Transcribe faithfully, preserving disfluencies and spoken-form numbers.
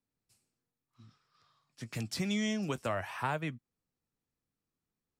To continuing with our Have a